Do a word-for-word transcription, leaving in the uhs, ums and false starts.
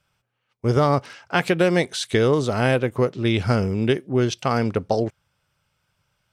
With our academic skills adequately honed, it was time to bolt